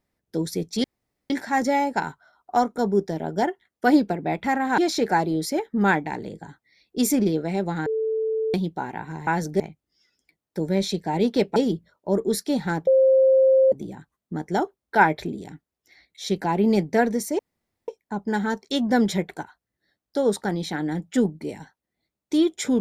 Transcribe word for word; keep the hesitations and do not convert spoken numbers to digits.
तो उसे चील खा जाएगा और कबूतर अगर वहीं पर बैठा रहा यह शिकारी उसे मार डालेगा, इसीलिए वह वहां नहीं पा रहा है। पास गए तो वह शिकारी के पास गई और उसके हाथ दिया, मतलब काट लिया। शिकारी ने दर्द से अपना हाथ एकदम झटका तो उसका निशाना चूक गया। तीर छूट